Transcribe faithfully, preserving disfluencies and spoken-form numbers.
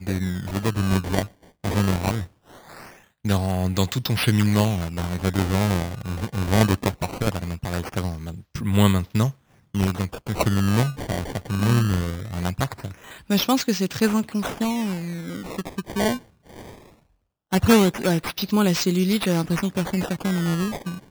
des voix des médias en général. Dans, dans tout ton cheminement, ben, il y a deux ans, on, on vend des corps parfaits, on en parlait tout avant, moins maintenant, mais dans tout ton cheminement, ça a certainement euh, un impact. Ben, je pense que c'est très inconscient, euh, ce truc-là. Après, ouais, ouais, typiquement la cellulite, j'ai l'impression que personne ne s'attend à mon avis.